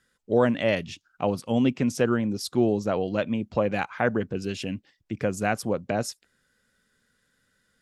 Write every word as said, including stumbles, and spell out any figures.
or an edge. I was only considering the schools that will let me play that hybrid position because that's what best